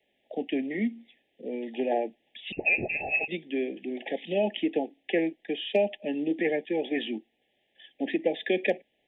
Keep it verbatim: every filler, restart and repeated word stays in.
compte tenu euh, de la politique de, de Cap Nord, qui est en quelque sorte un opérateur réseau. Donc c'est parce que Cap